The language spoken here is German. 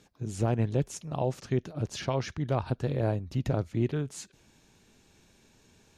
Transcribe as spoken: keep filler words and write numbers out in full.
Seinen letzten Auftritt als Schauspieler hatte er in Dieter Wedels